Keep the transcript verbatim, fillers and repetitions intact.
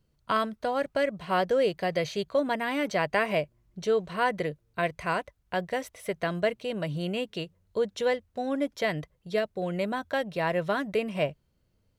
आमतौर पर भादो एकादशी को मनाया जाता है, जो भाद्र अर्थात् अगस्त सितंबर के महीने के उज्ज्वल पूर्णचंद या पूर्णिमा का ग्यारहवाँ दिन है।